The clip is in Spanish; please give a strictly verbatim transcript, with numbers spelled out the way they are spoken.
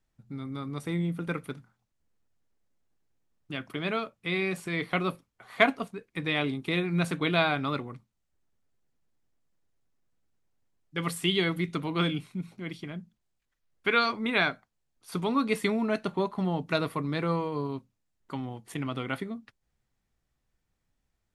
No, no, no sé mi falta de respeto. Ya, el primero es eh, Heart of, Heart of the, de Alien, que es una secuela a Another World. De por sí yo he visto poco del original. Pero mira, supongo que si uno de estos juegos como plataformero, como cinematográfico,